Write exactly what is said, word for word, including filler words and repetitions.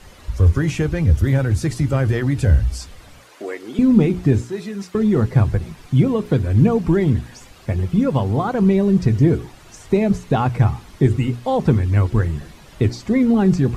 for free shipping and three hundred sixty-five day returns. When you make decisions for your company, you look for the no-brainers. And if you have a lot of mailing to do, Stamps dot com is the ultimate no-brainer. It streamlines your